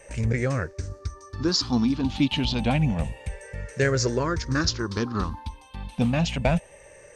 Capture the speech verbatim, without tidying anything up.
in the yard. This home even features a dining room. There is a large master bedroom. The master bath